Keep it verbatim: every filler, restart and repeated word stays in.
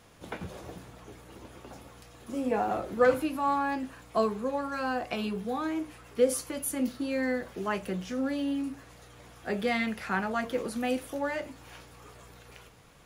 The uh, Rovivon Aurora A one. This fits in here like a dream. Again, kind of like it was made for it.